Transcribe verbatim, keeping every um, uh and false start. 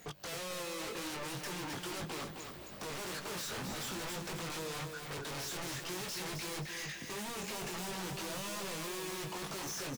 optado en esta agricultura por, por varias cosas, no solamente por la operación de izquierda, sino que es que ha tenido bloqueada la ley de corte del centro.